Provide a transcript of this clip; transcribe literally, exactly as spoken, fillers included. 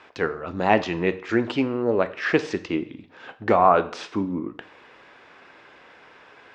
Imagine it drinking electricity, God's food.